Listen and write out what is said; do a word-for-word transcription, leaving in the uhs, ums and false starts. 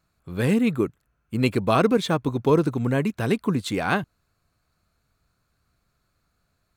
Very good! இன்னிக்கு barber ஷாப்புக்கு போறதுக்கு முன்னாடி தலைக்கு குளிச்சியா?